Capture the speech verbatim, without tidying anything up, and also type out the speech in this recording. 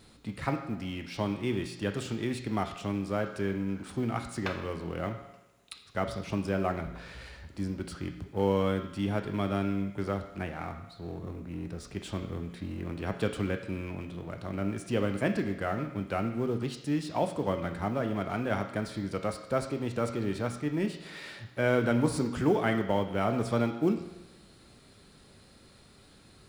die kannten die schon ewig. Die hat das schon ewig gemacht, schon seit den frühen achtzigern oder so, ja. Das gab es ja schon sehr lange, diesen Betrieb. Und die hat immer dann gesagt, naja, so irgendwie, das geht schon irgendwie und ihr habt ja Toiletten und so weiter. Und dann ist die aber in Rente gegangen und dann wurde richtig aufgeräumt. Dann kam da jemand an, der hat ganz viel gesagt, das, das geht nicht, das geht nicht, das geht nicht. Äh, dann musste ein Klo eingebaut werden, das war dann un...